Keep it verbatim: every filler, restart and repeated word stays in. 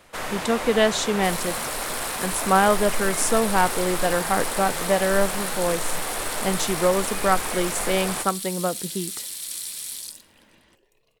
He took it as she meant it, and smiled at her so happily that her heart got the better of her voice, and she rose abruptly, saying something about the heat.